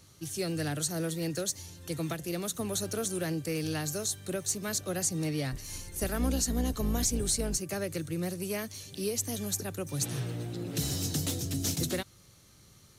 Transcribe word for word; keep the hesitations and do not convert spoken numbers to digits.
edición de La Rosa de los Vientos que compartiremos con vosotros durante las dos próximas horas y media. Cerramos la semana con más ilusión, si cabe, que el primer día, y esta es nuestra propuesta. Esperamos